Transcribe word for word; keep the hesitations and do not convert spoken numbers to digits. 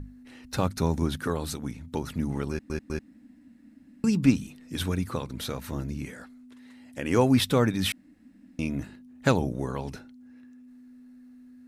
Talked to all those girls that we both knew were lit, lit, lit. Billy B is what he called himself on the air. And he always started his sh- saying, "Hello, world."